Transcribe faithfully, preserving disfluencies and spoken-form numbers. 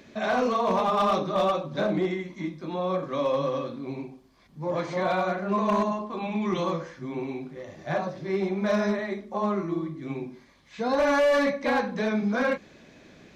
Elohad mi itt maradunk, vasárnap mulasunk, hetvén meg aludjunk, se kedden meg